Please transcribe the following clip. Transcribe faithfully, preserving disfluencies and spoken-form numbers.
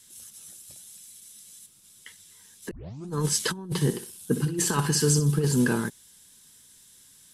The criminals taunted the police officers and prison guards.